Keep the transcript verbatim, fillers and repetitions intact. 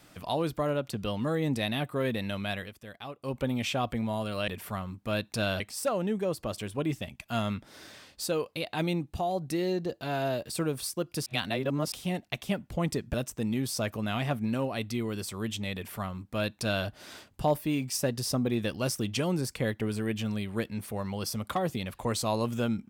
I've always brought it up to Bill Murray and Dan Aykroyd, and no matter if they're out opening a shopping mall, they're like, from, but, uh, like, so, new Ghostbusters, what do you think? Um, so, I mean, Paul did, uh, sort of slip to, I can't, I can't point it, but that's the news cycle now. I have no idea where this originated from, but, uh, Paul Feig said to somebody that Leslie Jones's character was originally written for Melissa McCarthy, and of course, all of them